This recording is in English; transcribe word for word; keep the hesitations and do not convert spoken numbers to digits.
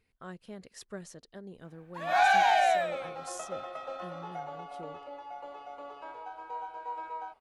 I can't express it any other way except to say I was sick and now I'm cured.